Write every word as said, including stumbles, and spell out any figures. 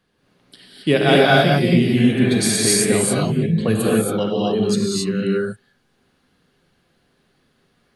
Yeah, I, I think you, you could just stay stealth and play for like level items with your